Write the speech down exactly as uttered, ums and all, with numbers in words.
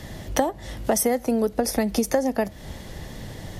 Va ser detingut pels franquistes a Cartagena.